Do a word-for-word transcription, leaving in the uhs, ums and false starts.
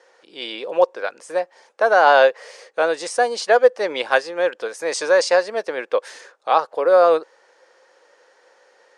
思ってたんですね。ただあの実際に調べてみ始めるとですね、取材し始めてみると、あこれは